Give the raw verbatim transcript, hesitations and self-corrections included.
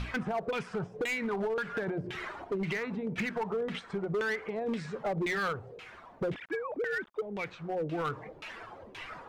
Help us sustain the work that is engaging people groups to the very ends of the earth. But there's so much more work